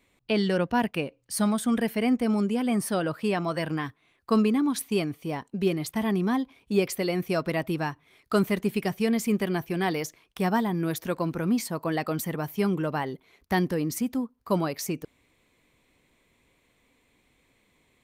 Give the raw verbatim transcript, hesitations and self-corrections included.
En Loro Parque somos un referente mundial en zoología moderna. Combinamos ciencia, bienestar animal y excelencia operativa, con certificaciones internacionales que avalan nuestro compromiso con la conservación global, tanto in situ como ex situ.